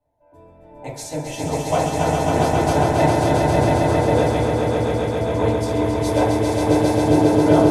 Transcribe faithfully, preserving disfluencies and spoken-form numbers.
Exceptional white